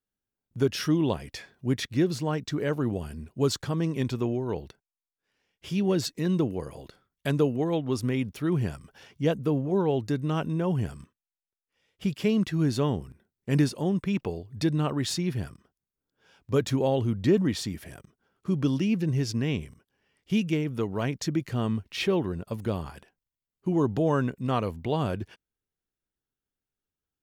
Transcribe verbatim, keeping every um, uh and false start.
The true light, which gives light to everyone, was coming into the world. He was in the world, and the world was made through him, yet the world did not know him. He came to his own, and his own people did not receive him. But to all who did receive him, who believed in his name, he gave the right to become children of God, who were born not of blood,